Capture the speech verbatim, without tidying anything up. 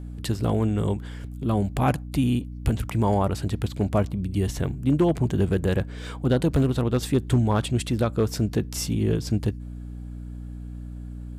mergeți la un, la un party pentru prima oară, să începeți cu un party B D S M, din două puncte de vedere. Odată pentru că s-ar putea să fie too much, nu știți dacă sunteți, sunteți